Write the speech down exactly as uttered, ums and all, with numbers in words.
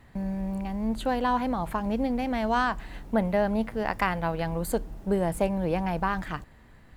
งั้นช่วยเล่าให้หมอฟังนิดนึงได้ไหมว่าเหมือนเดิมนี่คืออาการเรายังรู้สึกเบื่อเซ็งหรือยังไงบ้างค่ะ